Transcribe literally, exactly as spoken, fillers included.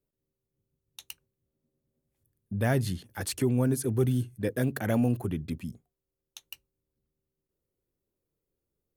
Daji a cikin wani tsibiri da ɗan ƙaramin kududdufi.